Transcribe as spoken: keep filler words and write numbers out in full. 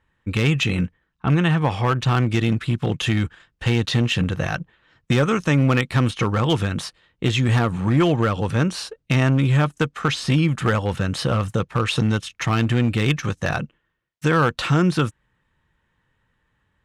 engaging, I'm going to have a hard time getting people to pay attention to that. The other thing when it comes to relevance is you have real relevance and you have the perceived relevance of the person that's trying to engage with that. There are tons of